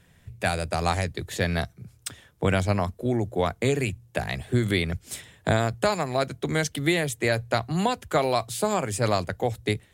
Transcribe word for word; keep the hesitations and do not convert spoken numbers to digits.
tätä lähetyksen, voidaan sanoa, kulkua erittäin hyvin. Täällä on laitettu myöskin viestiä, että matkalla Saariselältä kohti